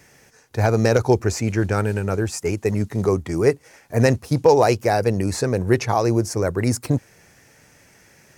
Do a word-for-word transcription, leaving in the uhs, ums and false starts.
to have a medical procedure done in another state, then you can go do it. And then people like Gavin Newsom and rich Hollywood celebrities can